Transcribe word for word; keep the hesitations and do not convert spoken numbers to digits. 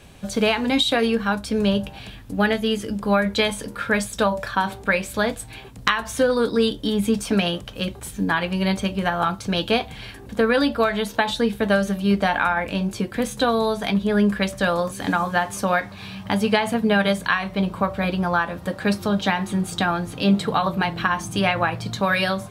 Today I'm going to show you how to make one of these gorgeous crystal cuff bracelets. Absolutely easy to make. It's not even going to take you that long to make it, but they're really gorgeous, especially for those of you that are into crystals and healing crystals and all of that sort. As you guys have noticed, I've been incorporating a lot of the crystal gems and stones into all of my past D I Y tutorials.